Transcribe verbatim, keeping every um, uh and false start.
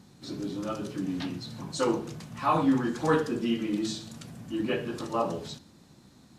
So there's another three D beads. So how you report the D Bs, you get different levels.